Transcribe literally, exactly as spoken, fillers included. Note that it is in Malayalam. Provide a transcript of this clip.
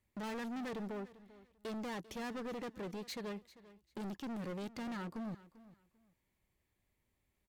വളർന്നു വരുമ്പോൾ എന്റെ അധ്യാപകരുടെ പ്രതീക്ഷകൾ എനിക്ക് നിറവേറ്റാനാകുമോ?